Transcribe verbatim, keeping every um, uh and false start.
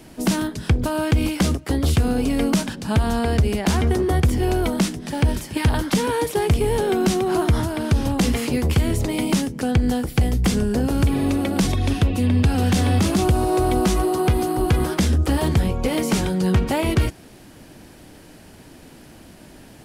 Somebody who can show you a party. I've been there too. Yeah, I'm just like you. If you kiss me, you got nothing to lose. You know that. Ooh, the night is young and baby.